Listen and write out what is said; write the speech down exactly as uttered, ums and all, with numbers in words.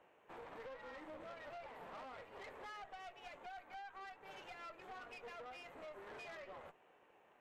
You got the needle? All right. Just now, baby, you're, you're on video. You won't get no business, period.